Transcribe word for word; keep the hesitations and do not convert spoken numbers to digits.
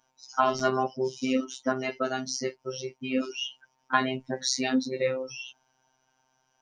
Els hemofultius també poden ser positius en infeccions greus.